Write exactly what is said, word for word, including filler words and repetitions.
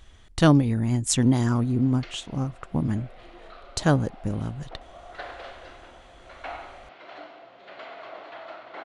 Tell me your answer now, you much-loved woman. Tell it, beloved.